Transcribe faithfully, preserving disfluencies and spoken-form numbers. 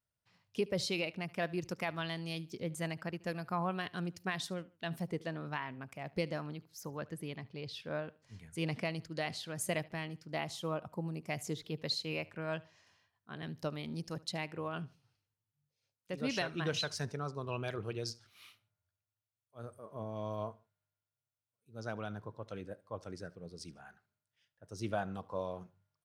képességeknek kell birtokában lenni egy, egy zenekari tagnak, ahol má, amit máshol nem feltétlenül várnak el. Például mondjuk szó volt az éneklésről, igen. az énekelni tudásról, a szerepelni tudásról, a kommunikációs képességekről, a nem tudom én, nyitottságról. Tehát igazság, igazság szerint én azt gondolom erről, hogy ez a, a, a, igazából ennek a katalizátor az az Iván. Tehát az Ivánnak a